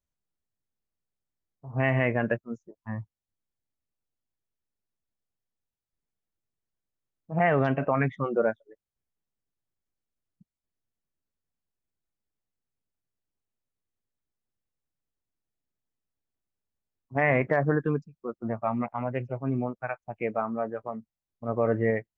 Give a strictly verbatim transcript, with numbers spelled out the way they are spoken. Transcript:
হ্যাঁ হ্যাঁ, গানটা শুনছি, হ্যাঁ। হ্যাঁ, ওই গানটা তো অনেক সুন্দর আসলে। হ্যাঁ, এটা আসলে তুমি ঠিক বলছো। দেখো, আমরা আমাদের যখনই মন খারাপ থাকে বা আমরা যখন মনে করো যে